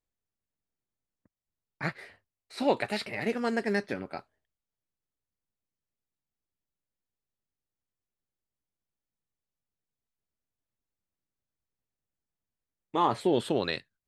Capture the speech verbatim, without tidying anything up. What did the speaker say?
あ、そうか、確かにあれが真ん中になっちゃうのか。まあ、そうそうね。